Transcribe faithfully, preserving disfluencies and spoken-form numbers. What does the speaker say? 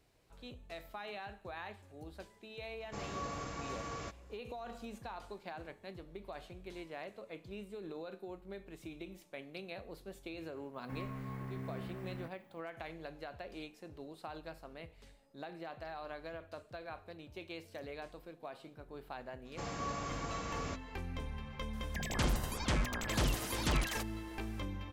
कि F I R quash हो सकती है या नहीं हो सकती है। एक और चीज़ का आपको ख्याल रखना है, जब भी क्वेश्चन के लिए जाए तो एटलीस्ट जो लोअर कोर्ट में प्रोसीडिंग्स पेंडिंग है उसमें स्टे ज़रूर मांगे, क्योंकि क्वेश्चन में जो है थोड़ा टाइम लग जाता है, एक से दो साल का समय लग जाता है, और अगर अब तब तक आपका नीचे केस चलेगा तो फिर क्वेश्चन का कोई फ़ायदा नहीं है।